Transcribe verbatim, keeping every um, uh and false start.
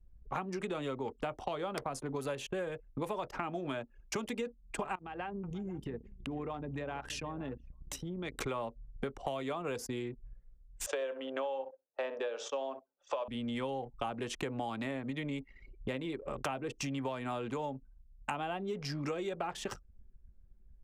همونجور که دانیال گفت در پایان فصل گذشته گفت آقا تمومه، چون تو تو عملا دیدی که دوران درخشان تیم کلاب به پایان رسید. فرمینو، هندرسون، فابینیو، قبلش که مانه، میدونی یعنی قبلش جینی واینالدوم، عملا یه جورایی بخش